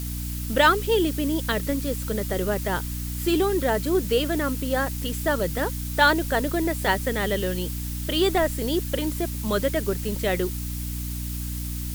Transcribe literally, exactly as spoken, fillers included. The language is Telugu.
బ్రాహ్మీ లిపిని అర్థం చేసుకున్న తరువాత, సిలోన్ రాజు దేవనాంపియా తిస్సా వద్ద తాను కనుగొన్న శాసనాలలోని ప్రియదాసిని ప్రిన్సెప్ మొదట గుర్తించాడు.